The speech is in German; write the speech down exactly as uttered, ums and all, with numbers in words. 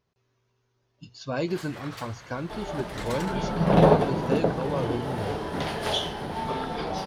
Die Zweige sind anfangs kantig mit bräunlich-grauer bis hellgrauer Rinde.